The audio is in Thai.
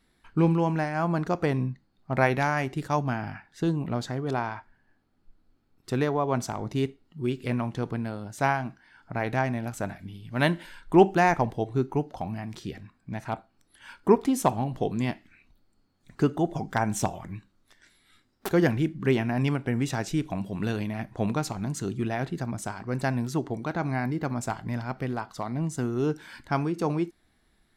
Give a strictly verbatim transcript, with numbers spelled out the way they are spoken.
รวมๆแล้วมันก็เป็นรายได้ที่เข้ามาซึ่งเราใช้เวลาจะเรียกว่าวันเสาร์อาทิตย์ Weekend Entrepreneur สร้างรายได้ในลักษณะนี้เพราะนั้นกลุ่มแรกของผมคือกลุ่มของงานเขียนนะครับกลุ่มที่สองของผมเนี่ยคือกลุ่มของการสอนก็อย่างที่เรียนนะนี่มันเป็นวิชาชีพของผมเลยนะผมก็สอนหนังสืออยู่แล้วที่ธรรมศาสตร์วันจันทร์ถึงศุกร์ผมก็ทำงานที่ธรรมศาสตร์นี่แหละครับเป็นหลักสอนหนังสือทำวิจงวิ